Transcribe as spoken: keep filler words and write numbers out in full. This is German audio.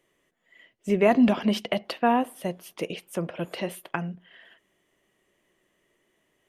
Sie werden doch nicht etwa, setzte ich zum Protest an.